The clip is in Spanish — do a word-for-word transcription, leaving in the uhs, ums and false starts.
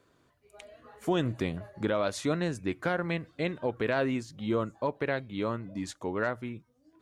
Fuente: Grabaciones de Carmen en Operadis-Opera-Discography.